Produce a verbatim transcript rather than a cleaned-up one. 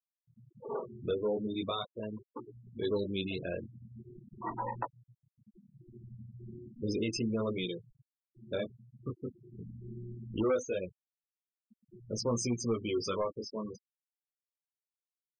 Big old meaty box end. Big old meaty head. It was eighteen millimeter. Okay? U S A. This one's seen some abuse. I bought this one